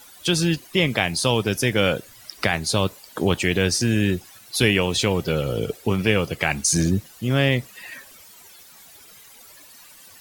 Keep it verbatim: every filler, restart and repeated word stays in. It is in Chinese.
就是电感受的这个感受，我觉得是最优秀的文菲尔的感知，因为